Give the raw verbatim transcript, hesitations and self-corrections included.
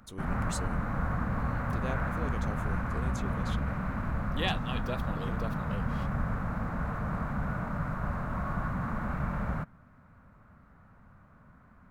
So we've been pursuing. Did that? I feel like I talked for. Did that answer your question? Yeah. No. Definitely. Definitely.